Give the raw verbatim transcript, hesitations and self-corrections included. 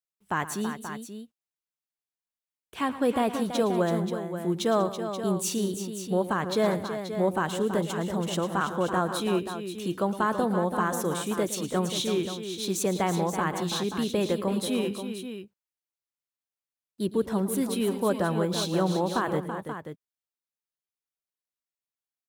法基。看会代替咒文、符咒、印器、魔法阵、魔法书等传统手法或道具，提供发动魔法所需的启动式，是现代魔法技师必备的工具。以不同字句或短文使用魔法的